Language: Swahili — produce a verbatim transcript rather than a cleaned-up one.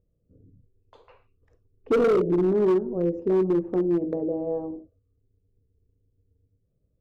Kila Ijumaa Waislamu hufanya ibada yao.